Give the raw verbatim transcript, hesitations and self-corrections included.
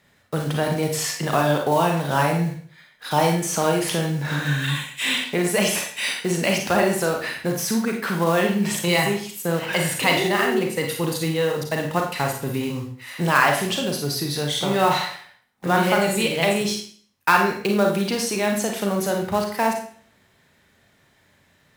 und werden jetzt in eure Ohren rein, rein säuseln. Mhm. Wir sind echt, wir sind echt beide so nur zugequollen, das ja. Gesicht. So. Es ist kein schöner Anblick, seid froh, dass wir hier uns bei dem Podcast bewegen. Na, ich finde schon, dass wir süßer schauen. Ja. Wann fangen Sie eigentlich an, immer Videos die ganze Zeit von unserem Podcast